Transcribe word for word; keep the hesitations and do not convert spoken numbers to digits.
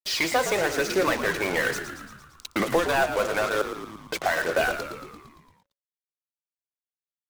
She's not seen her sister in like thirteen years. Before that was another prior to that.